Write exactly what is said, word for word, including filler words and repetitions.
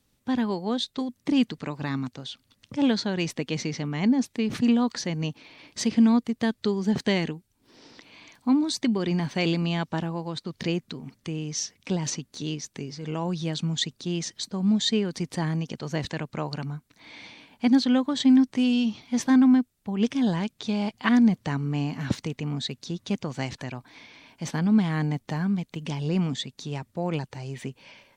παραγωγός του τρίτου προγράμματος. Καλώς ορίστε κι εσείς εμένα στη φιλόξενη συχνότητα του Δευτέρου. Όμως τι μπορεί να θέλει μια παραγωγός του τρίτου, της κλασικής, της λόγιας μουσικής στο Μουσείο Τσιτσάνι και το δεύτερο πρόγραμμα? Ένας λόγος είναι ότι αισθάνομαι πολύ καλά και άνετα με αυτή τη μουσική και το δεύτερο. Αισθάνομαι άνετα με την καλή μουσική από όλα τα είδη.